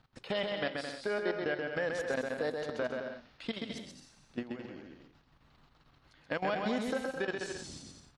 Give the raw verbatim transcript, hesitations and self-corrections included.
came and stood in their midst and said to them, "Peace be with you." And when he said this,